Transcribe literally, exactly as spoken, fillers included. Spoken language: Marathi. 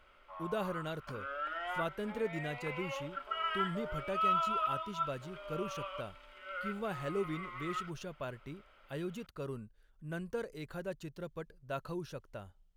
उदाहरणार्थ, स्वातंत्र्यदिनाच्या दिवशी तुम्ही फटाक्यांची आतिषबाजी करू शकता किंवा हॅलोवीन वेशभूषा पार्टी आयोजित करून नंतर एखादा चित्रपट दाखवू शकता.